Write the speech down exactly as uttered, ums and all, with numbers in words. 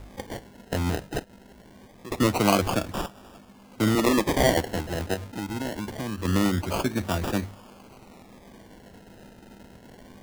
And this makes a lot of sense. When we learn a call, for example, we do not intend the moon to signify something.